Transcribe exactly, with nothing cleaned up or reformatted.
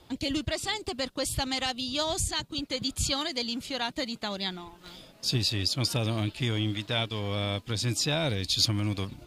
Anche lui presente per questa meravigliosa quinta edizione dell'Infiorata di Taurianova. Sì, sì, sono stato anch'io invitato a presenziare, ci sono venuto